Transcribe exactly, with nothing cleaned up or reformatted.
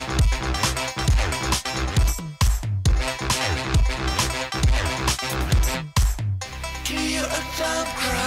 Hear a thump cry.